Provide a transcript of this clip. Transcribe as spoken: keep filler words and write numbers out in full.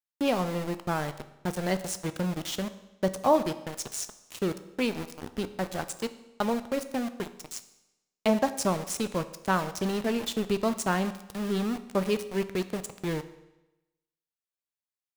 He only required, as a necessary condition, that all differences should previously be adjusted among Christian princes, and that some seaport towns in Italy should be consigned to him for his retreat and security.